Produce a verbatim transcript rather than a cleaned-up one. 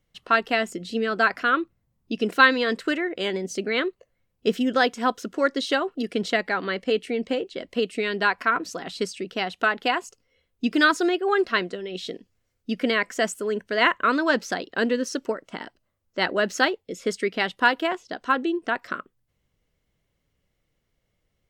podcast at gmail dot com. You can find me on Twitter and Instagram. If you'd like to help support the show, you can check out my Patreon page at patreon dot com slash historycashpodcast. You can also make a one-time donation. You can access the link for that on the website under the support tab. That website is historycashpodcast dot podbean dot com.